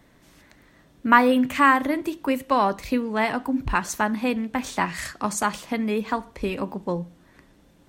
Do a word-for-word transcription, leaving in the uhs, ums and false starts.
Mae ein car yn digwydd bod rhywle o gwmpas fan hyn bellach os all hynny helpu o gwbl.